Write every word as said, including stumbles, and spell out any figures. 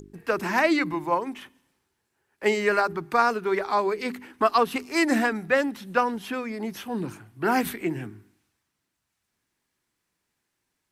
dat hij je bewoont en je je laat bepalen door je oude ik. Maar als je in hem bent, dan zul je niet zondigen. Blijf in hem.